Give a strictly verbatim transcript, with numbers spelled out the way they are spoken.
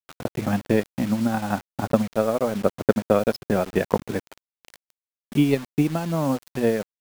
prácticamente en un atomizador o en dos atomizadores se va el día completo. Y encima nos, eh,